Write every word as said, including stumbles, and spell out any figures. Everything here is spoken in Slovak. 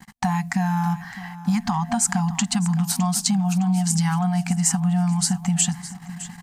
tak je to otázka určite budúcnosti, možno nevzdialenej, kedy sa budeme musieť tým všet...